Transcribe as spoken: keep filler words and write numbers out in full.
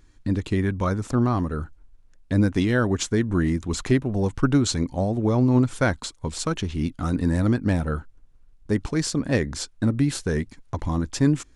indicated by the thermometer, and that the air which they breathed was capable of producing all the well-known effects of such a heat on inanimate matter, they placed some eggs and a beefsteak upon a tin